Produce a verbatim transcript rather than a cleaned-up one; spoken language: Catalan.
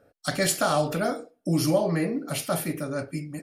Aquesta altra usualment està feta de pigment.